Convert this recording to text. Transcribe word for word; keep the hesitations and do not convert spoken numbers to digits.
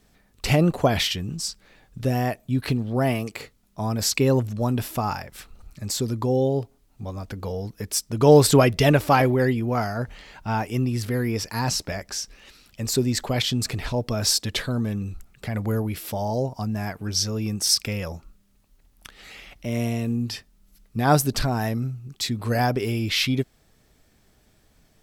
ten questions that you can rank on a scale of one to five. And so the goal, well, not the goal, it's the goal is to identify where you are uh, in these various aspects. And so these questions can help us determine kind of where we fall on that resilience scale. And now's the time to grab a sheet of